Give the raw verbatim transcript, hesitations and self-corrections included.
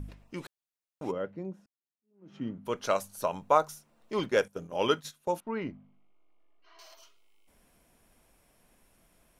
You can working machine for just some bucks. You'll get the knowledge for free.